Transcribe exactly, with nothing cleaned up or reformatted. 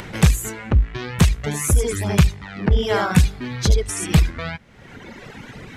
This, this is like neon gypsy.